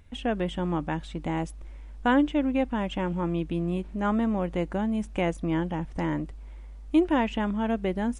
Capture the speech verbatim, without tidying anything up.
را به شما بخشیده است و آنچه روی پرچم ها می بینید نام مردگانی است که از میان رفتند. این پرچم ها را بدان